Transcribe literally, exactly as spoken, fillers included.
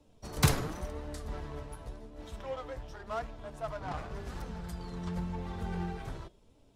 Scored a victory, mate. Let's have another.